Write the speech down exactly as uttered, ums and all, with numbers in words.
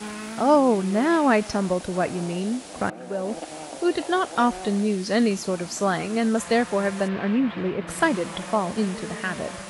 "Oh, now I tumble to what you mean," cried Will, who did not often use any sort of slang, and must therefore have been unusually excited to fall into the habit.